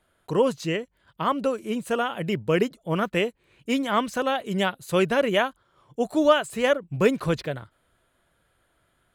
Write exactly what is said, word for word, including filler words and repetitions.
Cross ᱡᱮ ᱟᱢ ᱫᱚ ᱤᱧ ᱥᱟᱞᱟᱜ ᱟᱹᱰᱤ ᱵᱟᱹᱲᱤᱡ ᱚᱱᱟᱛᱮ ᱤᱧ ᱟᱢ ᱥᱟᱞᱟᱜ ᱤᱧᱟᱹᱜ ᱥᱚᱭᱫᱟ ᱨᱮᱭᱟᱜ ᱩᱠᱩᱣᱟᱜ ᱥᱮᱭᱟᱨ ᱵᱟᱹᱧ ᱠᱷᱚᱡ ᱠᱟᱱᱟ ᱾